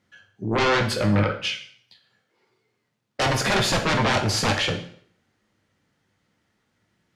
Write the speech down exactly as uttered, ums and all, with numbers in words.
words emerge. And it's kind of separated out in section.